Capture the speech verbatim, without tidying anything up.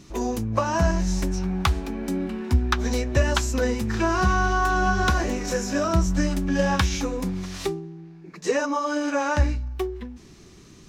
упасть в небесный край, где звезды пляшут, где мой рай.